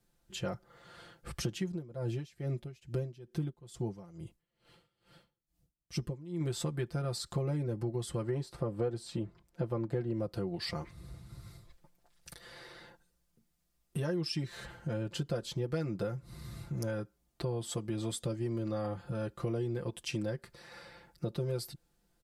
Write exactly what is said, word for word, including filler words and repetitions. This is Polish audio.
W przeciwnym razie świętość będzie tylko słowami. Przypomnijmy sobie teraz kolejne błogosławieństwa w wersji Ewangelii Mateusza. Ja już ich czytać nie będę, to sobie zostawimy na kolejny odcinek. Natomiast